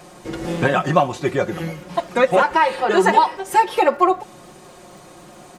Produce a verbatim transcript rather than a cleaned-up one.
いやいや今も素敵やけども。若い頃もさっきからポロポロ